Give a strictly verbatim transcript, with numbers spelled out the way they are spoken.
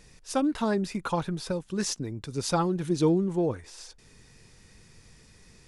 Sometimes he caught himself listening to the sound of his own voice.